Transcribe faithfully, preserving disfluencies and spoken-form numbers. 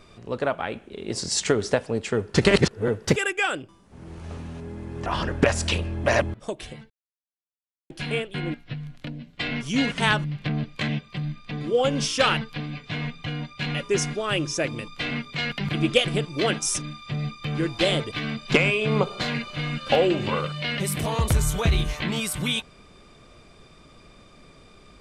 Look it up. I, it's, it's true. It's definitely true. To get, to get a gun. The one hundred best king. Okay. I can't even. You have one shot at this flying segment. If you get hit once, you're dead. Game over. His palms are sweaty, knees weak.